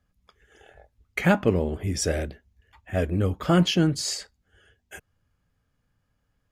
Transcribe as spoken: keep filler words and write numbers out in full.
Capital, he said, had no conscience